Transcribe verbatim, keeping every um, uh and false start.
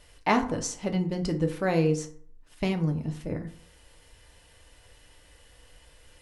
Athos had invented the phrase family affair.